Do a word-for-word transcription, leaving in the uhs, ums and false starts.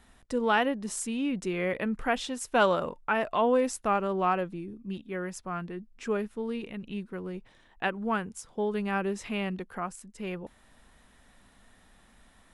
Delighted to see you, dear, and precious fellow. I always thought a lot of you, Mitya responded, joyfully and eagerly, at once holding out his hand across the table.